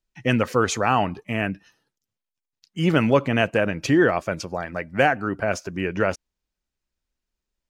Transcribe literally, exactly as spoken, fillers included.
in the first round. And even looking at that interior offensive line, like that group has to be addressed.